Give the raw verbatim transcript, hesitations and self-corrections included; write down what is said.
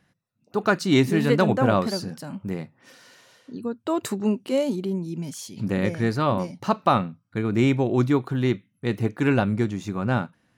똑같이 예술전당 오페라하우스. 오페라 네. 이것도 두 분께 일 인 이 매씩. 네, 네. 그래서 네. 팟빵 그리고 네이버 오디오 클립에 댓글을 남겨주시거나